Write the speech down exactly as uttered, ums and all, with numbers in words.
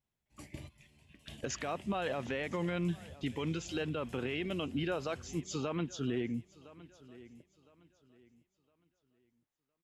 Es gab mal Erwägungen, die Bundesländer Bremen und Niedersachsen zusammenzulegen.